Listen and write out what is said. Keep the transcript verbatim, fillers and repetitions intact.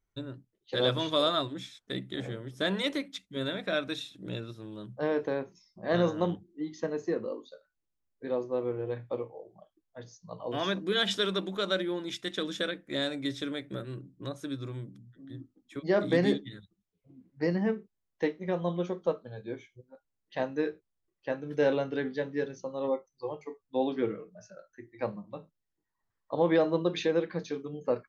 Değil mi? Şey Telefon falan yapmışlar. almış. Tek Evet, yaşıyormuş. Sen niye tek çıkmıyor demek kardeş mevzusundan? evet. Evet. En Ha. azından ilk senesi ya da bu sene. Biraz daha böyle rehber olma açısından Ahmet, bu alışsın. yaşları da bu kadar yoğun işte çalışarak yani geçirmek ben- nasıl bir durum? Bir- Çok Ya iyi değil beni yani. beni hem teknik anlamda çok tatmin ediyor. Şimdi kendi kendimi değerlendirebileceğim diğer insanlara baktığım zaman çok dolu görüyorum mesela teknik anlamda. Ama bir yandan da bir şeyleri kaçırdığımı fark